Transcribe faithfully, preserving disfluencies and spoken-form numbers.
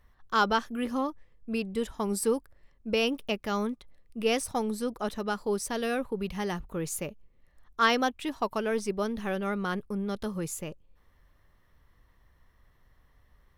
আৱাসগৃহ, বিদ্যুৎ সংযোগ, bank account, gas সংযোগ অথবা শৌচালয়ৰ সুবিধা লাভ কৰিছে, আই মাতৃসকলৰ জীৱন ধাৰণৰ মান উন্নত হৈছে।